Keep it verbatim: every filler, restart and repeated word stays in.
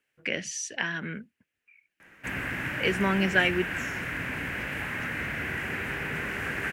focus, um, as long as I would